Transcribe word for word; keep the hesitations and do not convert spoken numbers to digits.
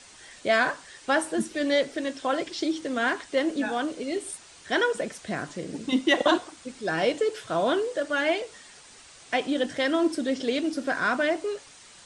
Ja, was das für eine, für eine tolle Geschichte macht, denn ja. Yvonne ist Trennungsexpertin ja. und begleitet Frauen dabei, ihre Trennung zu durchleben, zu verarbeiten,